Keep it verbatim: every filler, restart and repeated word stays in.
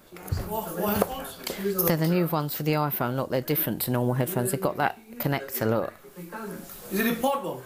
They're the new ones for the iPhone. Look, they're different to normal headphones. They've got that connector, look. Is it a portable?